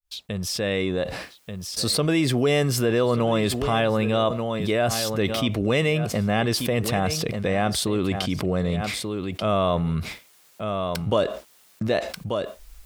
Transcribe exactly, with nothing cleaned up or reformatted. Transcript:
and say that. And say, so some of these wins that Illinois is piling up, Illinois is yes, piling they keep winning, yes, and that is fantastic. Winning, they absolutely fantastic. keep winning. They absolutely keep um, winning. Um, but that, but.